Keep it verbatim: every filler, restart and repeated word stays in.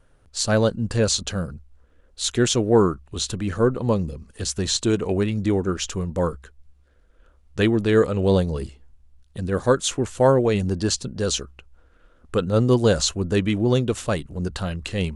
silent and taciturn. Scarce a word was to be heard among them as they stood awaiting the orders to embark. They were there unwillingly, and their hearts were far away in the distant desert, but none the less would they be willing to fight when the time came.